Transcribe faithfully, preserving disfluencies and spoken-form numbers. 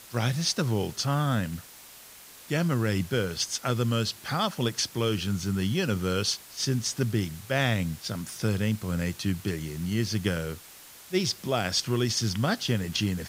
Brightest of all time. Gamma ray bursts are the most powerful explosions in the universe since the Big Bang, some thirteen point eight two billion years ago. These blasts release as much energy in a